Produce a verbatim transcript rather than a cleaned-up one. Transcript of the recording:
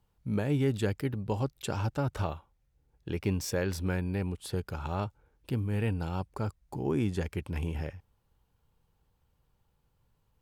میں یہ جیکٹ بہت چاہتا تھا لیکن سیلز مین نے مجھ سے کہا کہ میرے ناپ کا کوئی جیکٹ نہیں ہے۔